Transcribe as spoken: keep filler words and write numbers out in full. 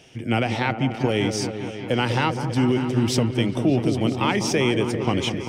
not a happy place, and I have to do it through something cool, because when I say it, it's a punishment.